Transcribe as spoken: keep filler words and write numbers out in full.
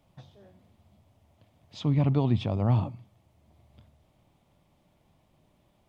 Sure. So we got to build each other up.